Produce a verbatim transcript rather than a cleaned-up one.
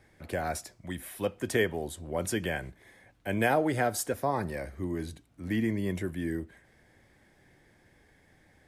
podcast. We flipped the tables once again. And now we have Stefania, who is leading the interview.